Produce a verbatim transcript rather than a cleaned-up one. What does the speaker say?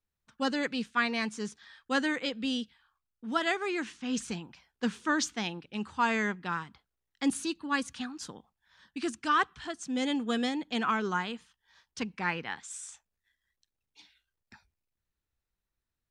whether it be finances, whether it be whatever you're facing, the first thing, inquire of God and seek wise counsel. Because God puts men and women in our life to guide us.